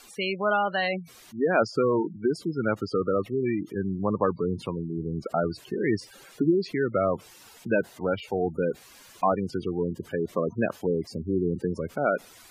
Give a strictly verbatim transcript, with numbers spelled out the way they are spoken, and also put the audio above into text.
See, what are they? Yeah, so this was an episode that I was really, in one of our brainstorming meetings, I was curious, because we always hear about that threshold that audiences are willing to pay for like Netflix and Hulu and things like that.